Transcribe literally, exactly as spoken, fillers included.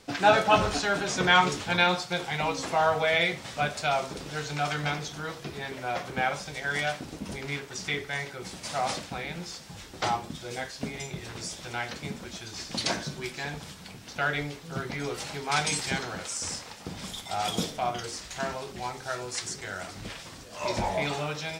Another public service announce, announcement. I know it's far away, but uh, there's another men's group in uh, the Madison area. We meet at the State Bank of Cross Plains. Um, the next meeting is the nineteenth, which is next weekend. Starting a review of Humani Generis uh, with Father Carlos, Juan Carlos Esquerra. He's a theologian